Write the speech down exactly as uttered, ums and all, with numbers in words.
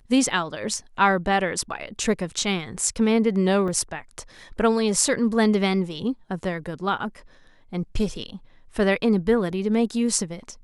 These elders, our betters by a trick of chance, commanded no respect, but only a certain blend of envy of their good luck, and pity for their inability to make use of it.